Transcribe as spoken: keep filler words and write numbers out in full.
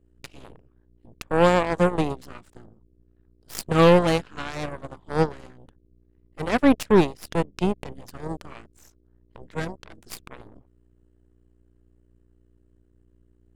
came and tore all the leaves off them. The snow lay high over the whole land, and every tree stood deep in his own thoughts and dreamt of the spring.